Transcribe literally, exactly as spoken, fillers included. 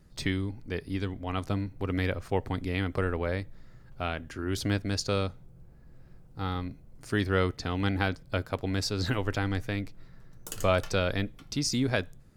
two that either one of them would have made it a four-point game and put it away. Uh, Drew Smith missed a um, free throw. Tillman had a couple misses in overtime, I think. But uh, and T C U had